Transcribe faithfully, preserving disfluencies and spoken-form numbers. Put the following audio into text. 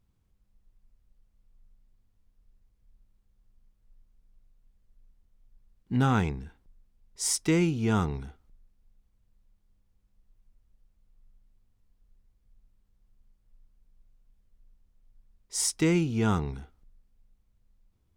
Nine. Stay young. Stay young.